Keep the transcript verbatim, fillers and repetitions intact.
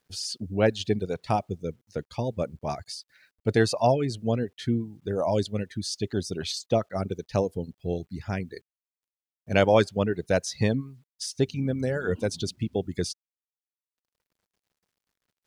wedged into the top of the, the call button box. But there's always one or two, there are always one or two stickers that are stuck onto the telephone pole behind it. And I've always wondered if that's him sticking them there or if that's just people because